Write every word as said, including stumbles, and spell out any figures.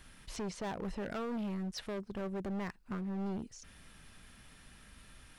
She sat with her own hands folded over the mat on her knees.